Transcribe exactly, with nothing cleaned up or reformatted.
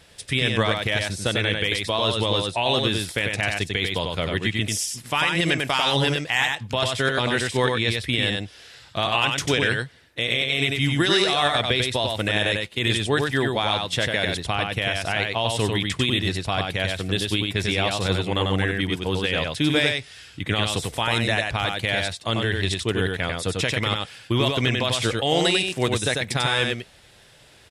E S P N broadcast Sunday Night Baseball, as well as all of his fantastic baseball coverage. You can find him and follow him at Buster underscore E S P N uh, on Twitter. And if you really are a baseball fanatic, it is worth your while to check out his podcast. I also retweeted his podcast from this week because he also has a one-on-one interview with Jose Altuve. You can also find that podcast under his Twitter account. So check him out. We welcome in Buster only for the second time